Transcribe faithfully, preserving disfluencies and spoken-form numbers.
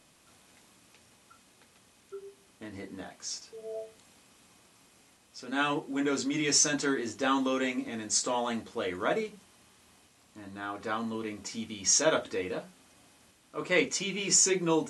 and hit Next. So now Windows Media Center is downloading and installing Play Ready, and now downloading T V setup data. Okay, T V signaled